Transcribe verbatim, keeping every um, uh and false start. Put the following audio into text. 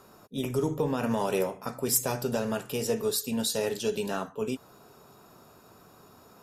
Il gruppo marmoreo, acquistato dal marchese Agostino Sergio di Napoli,